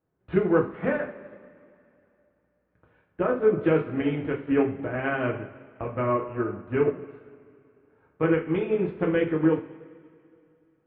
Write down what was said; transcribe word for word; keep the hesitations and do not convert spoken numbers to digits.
To repent doesn't just mean to feel bad about your guilt, but it means to make a real